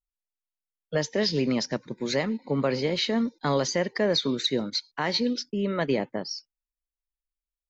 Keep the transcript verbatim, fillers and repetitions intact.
Les tres línies que proposem convergeixen en la cerca de solucions àgils i immediates.